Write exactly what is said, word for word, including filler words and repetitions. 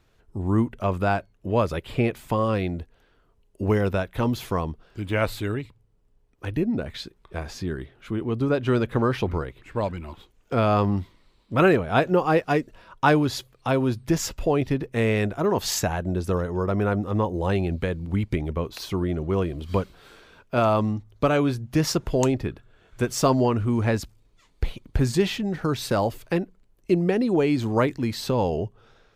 root of that was. I can't find where that comes from. Did you ask Siri? I didn't actually ask Siri. Should we, we'll do that during the commercial break. She probably knows. Um, but anyway, I no, I, I, I was, I was disappointed, and I don't know if saddened is the right word. I mean, I'm, I'm not lying in bed weeping about Serena Williams, but, um, but I was disappointed that someone who has p- positioned herself, and in many ways rightly so,